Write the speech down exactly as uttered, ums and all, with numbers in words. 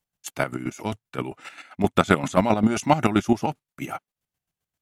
kestävyysottelu, mutta se on samalla myös mahdollisuus oppia.